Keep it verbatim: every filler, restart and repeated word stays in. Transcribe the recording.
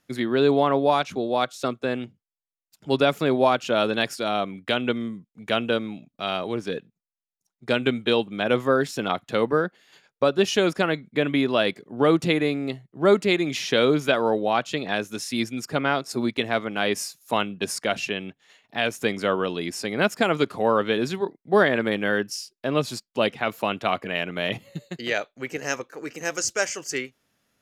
things we really want to watch, we'll watch something. We'll definitely watch uh, the next um, Gundam, Gundam, uh, what is it? Gundam Build Metaverse in October. But this show is kind of going to be like rotating rotating shows that we're watching as the seasons come out so we can have a nice, fun discussion as things are releasing. And that's kind of the core of it, is we're, we're anime nerds, and let's just like have fun talking anime. Yeah, we can have a we can have a specialty,